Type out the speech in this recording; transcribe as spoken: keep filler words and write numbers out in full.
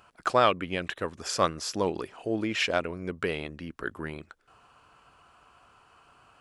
A cloud began to cover the sun slowly, wholly shadowing the bay in deeper green.